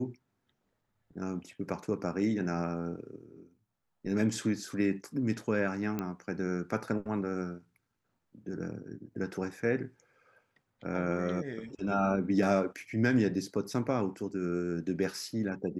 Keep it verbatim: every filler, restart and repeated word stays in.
Il y en a un petit peu partout à Paris. Il y en a, euh, il y en a même sous, sous les métros aériens, là, près de, pas très loin de, de, la, de la Tour Eiffel. Euh, ouais. il, y en a, il y a, puis même, il y a des spots sympas autour de, de Bercy. Là, tu as